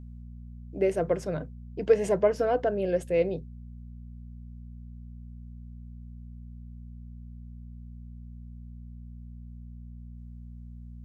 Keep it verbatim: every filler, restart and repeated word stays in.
de esa persona. Y pues esa persona también lo esté de mí.